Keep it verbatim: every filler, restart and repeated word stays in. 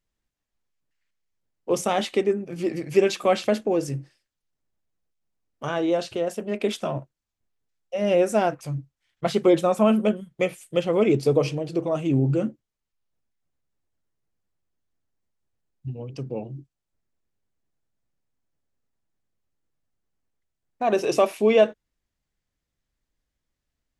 Ou você acha que ele vi- vi- vira de costas e faz pose? Aí acho que essa é a minha questão. É, exato. Mas, tipo, eles não são meus, meus, meus favoritos. Eu gosto muito do clã Hyuga. Muito bom. Cara, eu só fui a...